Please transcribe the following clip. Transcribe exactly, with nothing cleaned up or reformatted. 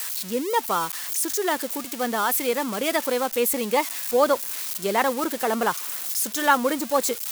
என்னப்பா சுற்றுலாக்கு கூட்டிட்டு வந்த ஆசிரியரை மரியாதை குறைவா பேசுறீங்க? போதும், எல்லாரும் ஊருக்கு கிளம்பலாம். சுற்றுலா முடிஞ்சு போச்சு.